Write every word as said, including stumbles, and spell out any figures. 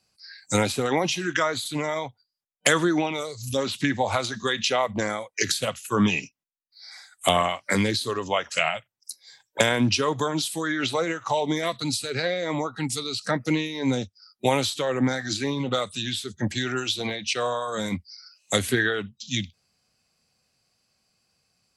And I said, I want you guys to know every one of those people has a great job now, except for me. Uh, and they sort of like that. And Joe Burns, four years later, called me up and said, hey, I'm working for this company and they want to start a magazine about the use of computers in H R. And I figured you'd